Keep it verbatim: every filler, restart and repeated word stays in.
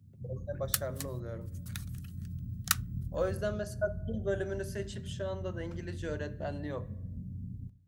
Orada başarılı oluyorum. O yüzden mesela dil bölümünü seçip şu anda da İngilizce öğretmenliği yok.